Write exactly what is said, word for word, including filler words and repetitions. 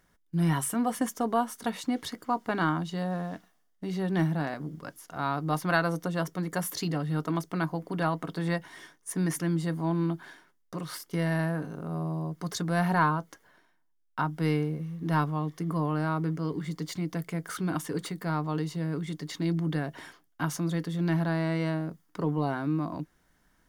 No já jsem vlastně z toho byla strašně překvapená, že, že nehraje vůbec. A byla jsem ráda za to, že aspoň teďka střídal, že ho tam aspoň na chvilku dal, protože si myslím, že on prostě uh, potřebuje hrát, aby dával ty góly a aby byl užitečný tak, jak jsme asi očekávali, že užitečný bude. A samozřejmě to, že nehraje, je problém.